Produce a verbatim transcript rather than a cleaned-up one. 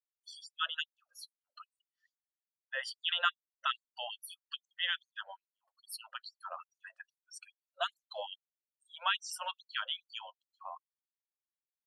暇になったんですよ、本当に。で、暇になったのと、ずっとビルでも僕その時から始めてたんですけど、なんかこう、いまいちその時は臨機応変とか、